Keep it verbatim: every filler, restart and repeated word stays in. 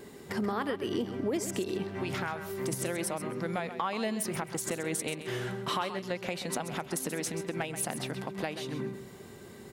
commodity whiskey. We have distilleries on remote islands, we have distilleries in highland locations, and we have distilleries in the main centre of population.